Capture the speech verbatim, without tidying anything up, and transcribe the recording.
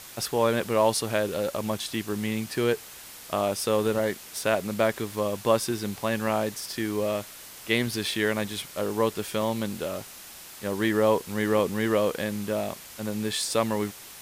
basketball in it, but it also had a, a much deeper meaning to it. Uh, so then I sat in the back of uh, buses and plane rides to uh, games this year, and I just I wrote the film and uh, you know rewrote and rewrote and rewrote, and uh, and then this summer we